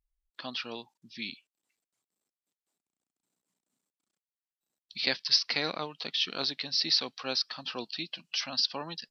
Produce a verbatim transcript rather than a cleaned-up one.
Control V. We have to scale our texture, as you can see, so press Control T to transform it